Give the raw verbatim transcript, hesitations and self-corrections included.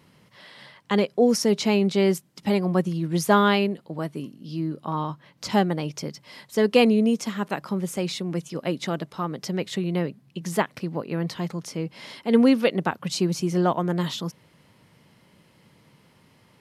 And it also changes depending on whether you resign or whether you are terminated. So again, you need to have that conversation with your H R department to make sure you know exactly what you're entitled to. And we've written about gratuities a lot on the National